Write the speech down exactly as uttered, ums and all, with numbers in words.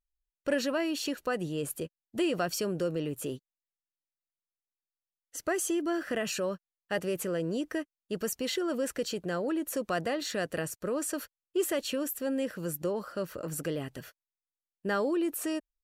проживающих в подъезде, да и во всем доме людей. «Спасибо, хорошо», — ответила Ника и поспешила выскочить на улицу подальше от расспросов и сочувственных вздохов, взглядов. На улице